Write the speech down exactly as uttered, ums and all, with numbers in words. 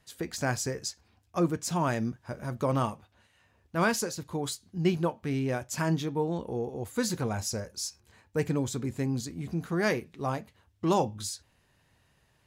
fixed assets over time have gone up. Now, assets, of course, need not be uh, tangible or, or physical assets. They can also be things that you can create, like blogs.